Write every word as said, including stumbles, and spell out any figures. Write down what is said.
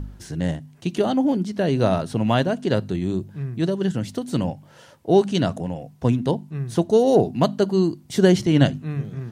ですね、結局あの本自体がその前田明という ユーダブリューエフ の一つの大きなこのポイント、うん、そこを全く取材していない、うんうん